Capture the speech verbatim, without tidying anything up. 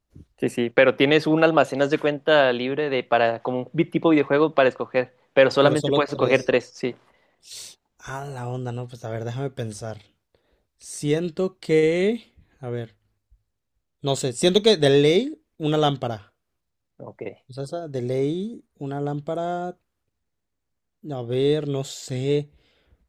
Sí, sí, pero tienes un almacén, haz de cuenta libre de para, como un vi- tipo videojuego para escoger, pero Pero solamente solo puedes escoger tres. tres, sí. Ah, la onda, no, pues a ver, déjame pensar. Siento que, a ver, no sé, siento que de ley una lámpara. Ok. O sea, esa de ley una lámpara, a ver, no sé.